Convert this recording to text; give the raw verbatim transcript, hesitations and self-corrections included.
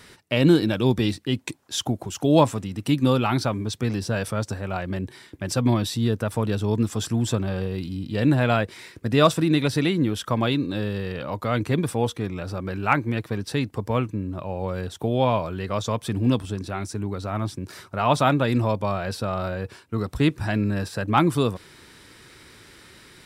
andet end at O B ikke skulle kunne score, fordi det gik noget langsomt med spillet, især i første halvleg, men, men så må jeg sige, at der får de altså åbnet for sluserne i, i anden halvleg. Men det er også fordi Niklas Elenius kommer ind øh, og gør en kæmpe forskel, altså med langt mere kvalitet på bolden, og øh, scorer og lægger også op til en hundrede procent chance til Lukas Andersen. Og der er også andre indhopper, altså øh, Luka Prip, han øh, satte mange fødder.